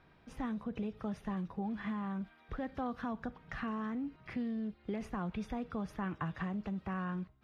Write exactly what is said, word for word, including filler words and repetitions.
สร้างขดเหล็กก่อสร้างโค้งหางเพื่อต่อเข้ากับคานคือและเสาที่ใช้ก่อสร้างอาคารต่าง